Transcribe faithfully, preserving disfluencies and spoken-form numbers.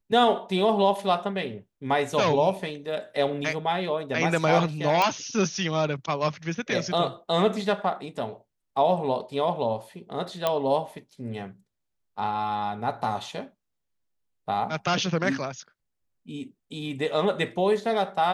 Não, tem Orloff lá também. Mas Então, Orloff ainda é um é nível maior, ainda é ainda mais maior. caro que a. Nossa senhora, Palof devia ser É, tenso, então. an- antes da. pa- Então, a Orlo... tinha a Orloff. Antes da Orloff tinha a Natasha, tá? Natasha também é E, clássico. e, e de- an- depois da Natasha.